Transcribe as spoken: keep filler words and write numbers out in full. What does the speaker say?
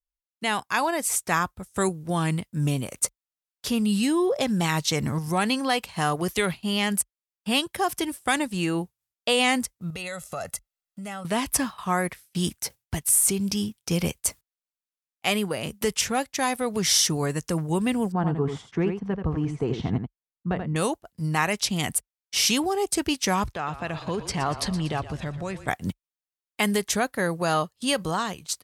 Now, I want to stop for one minute. Can you imagine running like hell with your hands handcuffed in front of you and barefoot? Now, that's a hard feat, but Cindy did it. Anyway, the truck driver was sure that the woman would want to go straight to the police station. But nope, not a chance. She wanted to be dropped off at a hotel to meet up with her boyfriend. And the trucker, well, he obliged.